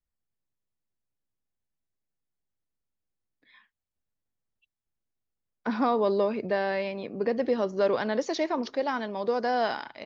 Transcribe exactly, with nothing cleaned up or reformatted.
اه والله ده يعني بجد بيهزروا. انا لسه شايفه مشكله عن الموضوع ده